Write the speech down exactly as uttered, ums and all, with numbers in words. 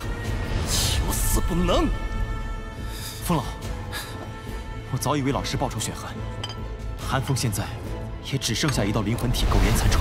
求死不能！风老，我早已为老师报仇雪恨，寒风现在也只剩下一道灵魂体苟延残喘。